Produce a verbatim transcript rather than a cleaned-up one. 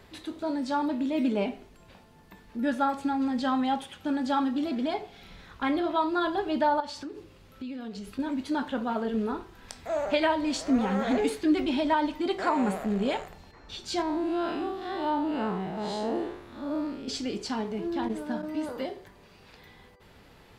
tutuklanacağımı bile bile, gözaltına alınacağım veya tutuklanacağımı bile bile anne babamlarla vedalaştım. Bir gün öncesinden bütün akrabalarımla helalleştim yani. Hani üstümde bir helallikleri kalmasın diye. Hiç Yağmur, eşi de içeride, kendisi hapisti.